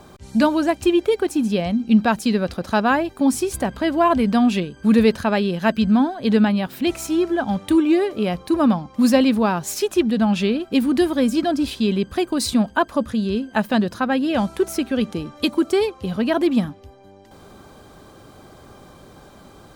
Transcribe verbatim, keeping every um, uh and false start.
Dans vos activités quotidiennes, une partie de votre travail consiste à prévoir des dangers. Vous devez travailler rapidement et de manière flexible en tout lieu et à tout moment. Vous allez voir six types de dangers et vous devrez identifier les précautions appropriées afin de travailler en toute sécurité. Écoutez et regardez bien.